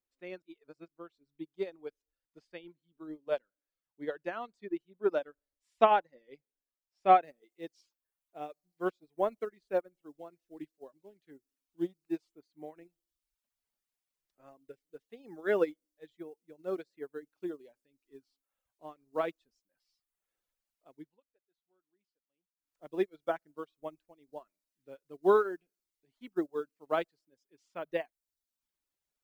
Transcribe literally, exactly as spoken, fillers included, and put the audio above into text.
stand, the verses begin with the same Hebrew letter. We are down to the Hebrew letter Sadhe. Sadhe. It's uh, verses one thirty-seven through one forty-four. I'm going to read this this morning. Um, the, the theme really, as you'll you'll notice here very clearly, I think, is on righteousness. Uh, we've looked at this word recently. I believe it was back in verse one twenty-one. The the word, the Hebrew word for righteousness is sadek.